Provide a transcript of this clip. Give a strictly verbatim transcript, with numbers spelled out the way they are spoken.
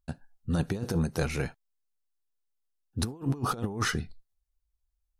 на пятом этаже. Двор был хороший.